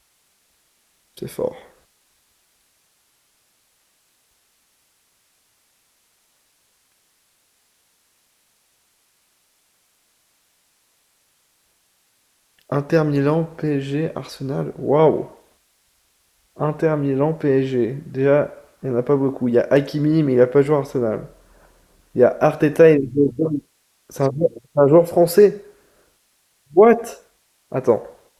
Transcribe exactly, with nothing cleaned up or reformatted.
C'est fort. Inter Milan, P S G, Arsenal. Waouh! Inter Milan, P S G. Déjà, il n'y en a pas beaucoup. Il y a Hakimi, mais il n'a pas joué à Arsenal. Il y a Arteta, il a joué au- c'est un, joueur c'est un joueur français. What? Attends.